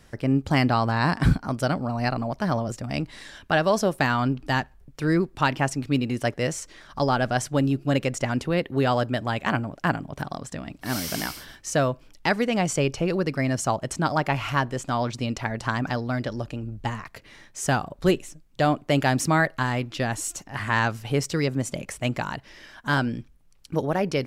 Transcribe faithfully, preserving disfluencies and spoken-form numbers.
freaking planned all that. I didn't really. I don't know what the hell I was doing. But I've also found that through podcasting communities like this, a lot of us, when you when it gets down to it, we all admit like, I don't know, I don't know what the hell I was doing. I don't even know. So everything I say, take it with a grain of salt. It's not like I had this knowledge the entire time. I learned it looking back. So please don't think I'm smart. I just have history of mistakes. Thank God. Um, but what I did